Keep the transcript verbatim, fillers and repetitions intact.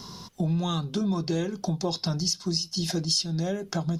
Au moins deux modèles comportent un dispositif additionnel permettant